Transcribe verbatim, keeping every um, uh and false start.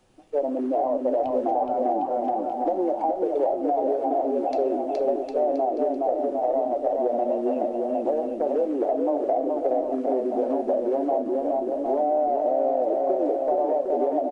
من مئة وثلاثين عاما لم يحققوا أبناء شيء كان ينتهي كرامة اليمنيين ويستغل الموقع الاستراتيجي بجنوب اليمن وكل ثروات اليمن